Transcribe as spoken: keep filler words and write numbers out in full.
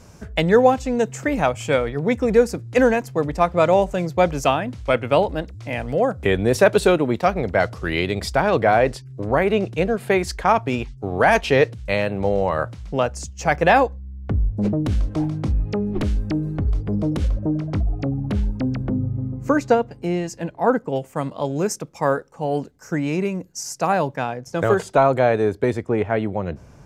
And you're watching The Treehouse Show, your weekly dose of internets where we talk about all things web design, web development, and more. In this episode, we'll be talking about creating style guides, writing interface copy, Ratchet, and more. Let's check it out. First up is an article from Alistapart called Creating Style Guides. Now, now first, style guide is basically how you want to